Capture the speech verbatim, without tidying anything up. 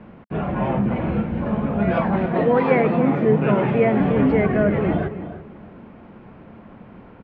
我也因此走遍世界各地。